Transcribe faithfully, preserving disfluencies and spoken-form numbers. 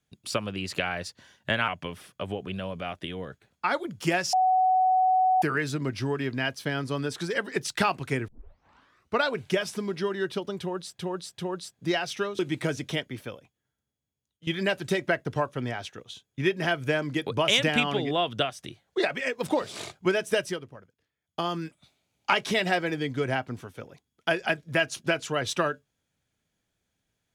some of these guys and top of, of what we know about the org. I would guess there is a majority of Nats fans on this because it's complicated. But I would guess the majority are tilting towards towards towards the Astros because it can't be Philly. You didn't have to take back the park from the Astros. You didn't have them get well, bust and down. People and people love Dusty. Yeah, of course. But that's that's the other part of it. Um, I can't have anything good happen for Philly. I, I, that's that's where I start